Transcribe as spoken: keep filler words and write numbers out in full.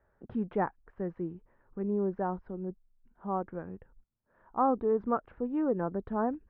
"Thank you, Jack," says he, when he was out on the hard road. "I'll do as much for you another time."